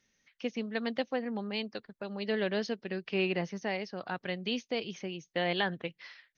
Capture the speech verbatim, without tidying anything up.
que simplemente fue en el momento, que fue muy doloroso, pero que gracias a eso aprendiste y seguiste adelante.